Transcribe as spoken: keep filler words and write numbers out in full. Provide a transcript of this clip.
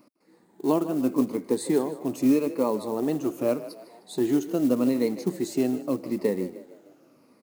L'òrgan de contractació considera que els elements oferts s'ajusten de manera insuficient al criteri.